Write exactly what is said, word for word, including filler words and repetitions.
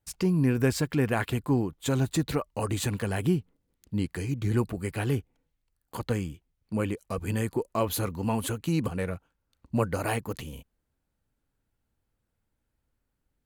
Casting निर्देशकले राखेको चलचित्र अडिसनका लागि निकै ढिलो पुगेकाले कतै मैले अभिनयको अवसर गुमाउँछ कि भनेर म डराएको थिएँ।